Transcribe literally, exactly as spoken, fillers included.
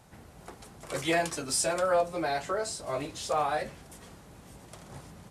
again to the center of the mattress on each side.